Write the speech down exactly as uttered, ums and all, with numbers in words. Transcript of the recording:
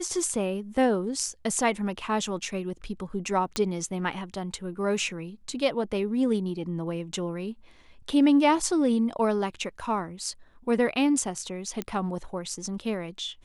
is to say those, aside from a casual trade with people who dropped in as they might have done to a grocery to get what they really needed in the way of jewelry, came in gasoline or electric cars, where their ancestors had come with horses and carriage.